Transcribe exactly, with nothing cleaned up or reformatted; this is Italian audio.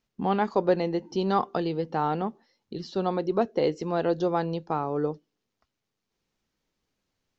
Monaco benedettino olivetano, il suo nome di battesimo era Giovanni Paolo.